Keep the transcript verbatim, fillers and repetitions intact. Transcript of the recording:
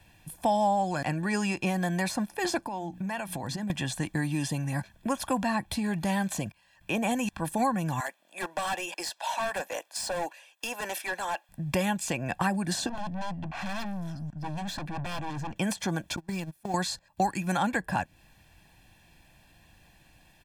fall and reel you in, and there's some physical metaphors, images that you're using there. Let's go back to your dancing. In any performing art, your body is part of it. So even if you're not dancing, I would assume you need to have the use of your body as an instrument to reinforce or even undercut.